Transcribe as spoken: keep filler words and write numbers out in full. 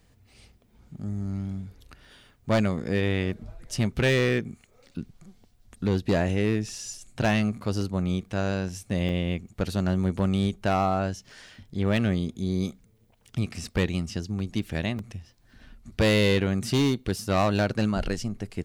Mm, bueno, eh, siempre los viajes traen cosas bonitas, de personas muy bonitas y bueno, y, y, y experiencias muy diferentes. Pero en sí, pues te voy a hablar del más reciente que